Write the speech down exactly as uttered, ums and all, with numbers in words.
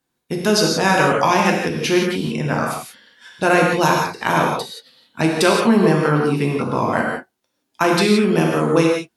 It doesn't matter. I had been drinking enough that I blacked out. I don't remember leaving the bar. I do remember waking